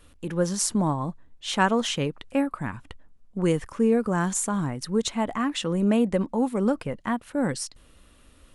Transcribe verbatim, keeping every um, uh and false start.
It was a small, shuttle-shaped aircraft, with clear glass sides which had actually made them overlook it at first.